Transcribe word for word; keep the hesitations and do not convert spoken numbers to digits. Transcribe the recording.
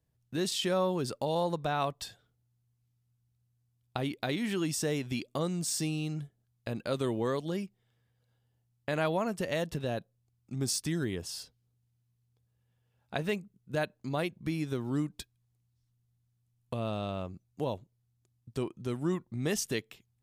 This show is all about, I, I usually say, the unseen and otherworldly, and I wanted to add to that mysterious. I think that might be the root, uh, well, the the root mystic